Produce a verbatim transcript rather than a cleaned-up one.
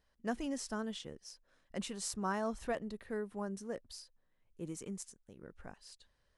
Nothing astonishes, and should a smile threaten to curve one's lips, it is instantly repressed.